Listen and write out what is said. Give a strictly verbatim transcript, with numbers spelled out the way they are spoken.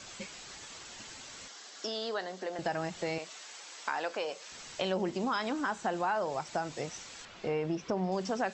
Y bueno, implementaron este algo que en los últimos años ha salvado bastantes. He visto muchos